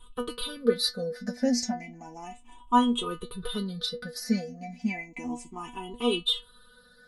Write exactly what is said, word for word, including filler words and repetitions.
At the Cambridge School, for the first time in my life, I enjoyed the companionship of seeing and hearing girls of my own age.